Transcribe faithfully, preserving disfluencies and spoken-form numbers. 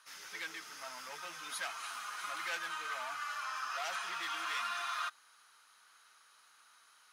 ఎందుకంటే ఇప్పుడు మనం లోపల చూసాం మల్లికార్జునపురం రాత్రి డెలివరీ అయింది.